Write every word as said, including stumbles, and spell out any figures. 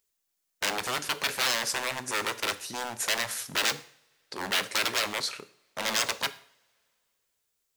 يعني تقعد تفكر فيها، يعني مثلا واحد زي ده تلاتين سنة في بلد وبعد كده رجع مصر. أنا ما أعتقد